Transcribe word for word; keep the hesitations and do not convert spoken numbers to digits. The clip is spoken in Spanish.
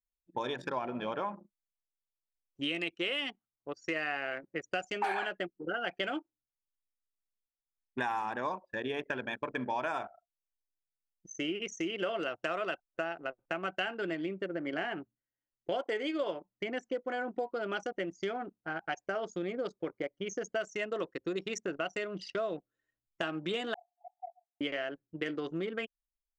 ¿Podría ser Balón de Oro? ¿Tiene que? O sea, está haciendo buena temporada, ¿qué no? Claro, sería esta la mejor temporada. Sí, sí, lo, la, ahora la está, la está matando en el Inter de Milán. Oh, te digo, tienes que poner un poco de más atención a, a Estados Unidos, porque aquí se está haciendo lo que tú dijiste, va a ser un show. También la del dos mil veinte